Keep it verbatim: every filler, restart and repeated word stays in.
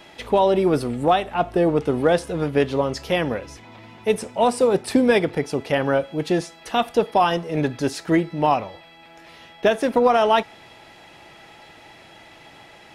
quality was right up there with the rest of Avigilon's cameras. It's also a two megapixel camera, which is tough to find in the discrete model. That's it for what I like.